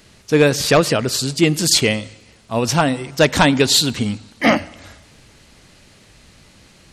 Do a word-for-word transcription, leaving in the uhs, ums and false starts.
这个小小的时间之前啊，我看在看一个视频，